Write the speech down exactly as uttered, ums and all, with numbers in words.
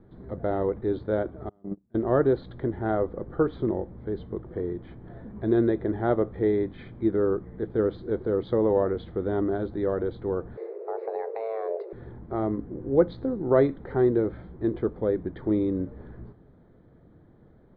about is that um, an artist can have a personal Facebook page, and then they can have a page either if they're a, if they're a solo artist for them as the artist or or for their band. Um, what's the right kind of interplay between